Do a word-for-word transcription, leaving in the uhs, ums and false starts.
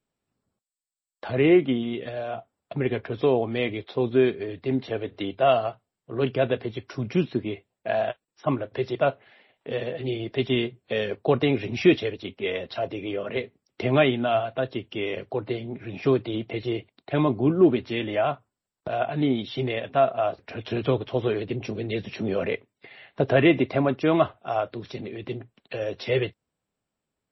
다레기 아메리카 초소 메기 초즈 딤체베티다 로이카다 페이지 투주스기 삼라 페이지다 아니 페이지 코딩 링슈 제베지게 차디기 요레 땡아이나 따지게 코딩 링슈디 페이지 땡마 굴루베 제리아 아니 신에 다 저저 초소 요딤 중에 내도 중요하래 다 다레디 땡마 중아 아 독신 요딤 제베